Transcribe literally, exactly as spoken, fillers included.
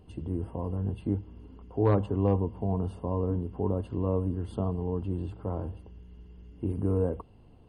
that you do, Father, and that you pour out your love upon us, Father, and you poured out your love of your Son, the Lord Jesus Christ. He's good at